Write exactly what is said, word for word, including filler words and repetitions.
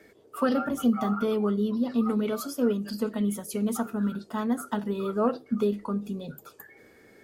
Fue representante de Bolivia en numerosos eventos de organizaciones afroamericanas alrededor del continente.